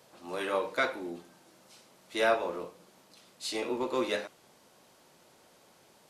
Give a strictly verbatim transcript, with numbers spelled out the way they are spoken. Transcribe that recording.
မွေတော်ကတ်ကူဖျားပေါ်တို့ရှင်ဥပကုတ်ရ